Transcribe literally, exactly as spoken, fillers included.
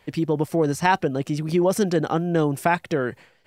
people before this happened. Like he, he wasn't an unknown factor